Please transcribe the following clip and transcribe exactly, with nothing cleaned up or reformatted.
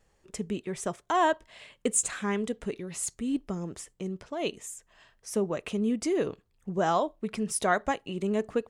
to beat yourself up, it's time to put your speed bumps in place. So what can you do? Well, we can start by eating a quick